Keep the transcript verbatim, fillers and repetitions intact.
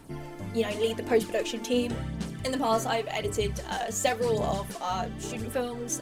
you know, lead the post-production team. In the past, I've edited uh, several of our student films